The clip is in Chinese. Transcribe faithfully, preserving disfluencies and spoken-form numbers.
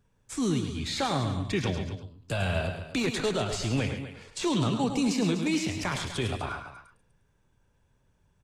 四以上这种的别车的行为就能够定性为危险驾驶罪了吧？